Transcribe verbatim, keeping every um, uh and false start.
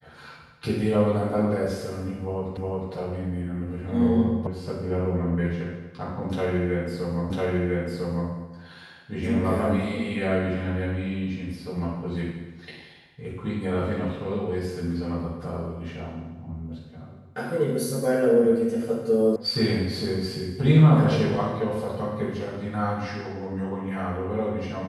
che tiravo tanto a destra ogni volta, volta quindi non mi facevano mm. questa di Roma invece, al contrario di te, insomma, al contrario di te, insomma, vicino alla famiglia, vicino agli amici, insomma così. E quindi alla fine ho trovato questo e mi sono adattato, diciamo, al mercato. Ah, quindi questo qua è il lavoro che ti ha fatto... Sì, sì, sì. Prima facevo anche, ho fatto anche il giardinaggio con mio cognato, però diciamo